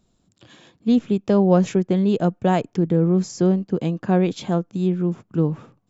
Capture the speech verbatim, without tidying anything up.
leaf litter was routinely applied to the roof zone to encourage healthy roof growth